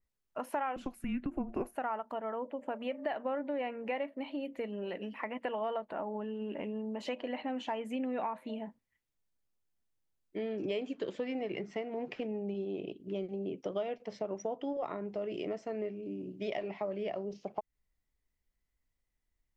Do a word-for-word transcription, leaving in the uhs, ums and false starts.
بتأثر على شخصيته، فبتأثر على قراراته، فبيبدأ برضو ينجرف ناحية ال- الحاجات الغلط أو ال- المشاكل اللي احنا مش عايزينه يقع فيها. امم يعني انتي تقصدي ان الانسان ممكن ي- يعني تغير تصرفاته عن طريق مثلا البيئة اللي حواليه او الصحاب